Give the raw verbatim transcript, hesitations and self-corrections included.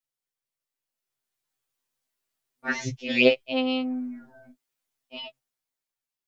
Que en,